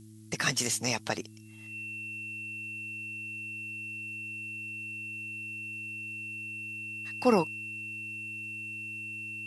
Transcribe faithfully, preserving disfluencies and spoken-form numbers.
って感じですね、やっぱり。コロ